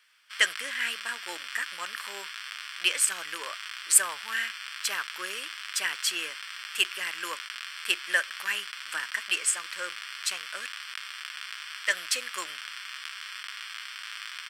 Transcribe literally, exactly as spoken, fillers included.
Tầng thứ hai bao gồm các món khô, đĩa giò lụa, giò hoa, chả quế, chả chìa, thịt gà luộc, thịt lợn quay và các đĩa rau thơm, chanh ớt. Tầng trên cùng